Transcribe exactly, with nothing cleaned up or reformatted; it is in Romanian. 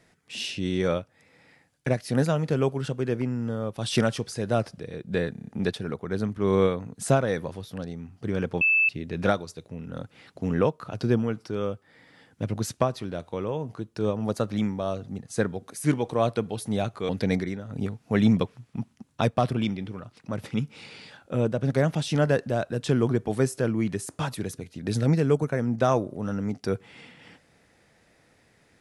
și uh, reacționez la anumite locuri și apoi devin uh, fascinat și obsedat de, de, de cele locuri. De exemplu, Sarajevo a fost una din primele povești de dragoste cu un, uh, cu un loc. Atât de mult uh, mi-a plăcut spațiul de acolo, încât uh, am învățat limba bine, serbo, sârbo-croată, bosniacă, montenegrină. E o limbă, ai patru limbi dintr-una, cum ar veni. Uh, dar pentru că eram fascinat de, de, de acel loc, de povestea lui, de spațiul respectiv. Deci sunt anumite locuri care îmi dau un anumit... Uh,